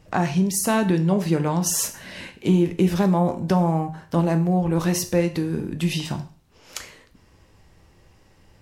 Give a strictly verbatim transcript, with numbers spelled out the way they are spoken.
ahimsa, de non-violence, et, et vraiment dans, dans l'amour, le respect de, du vivant.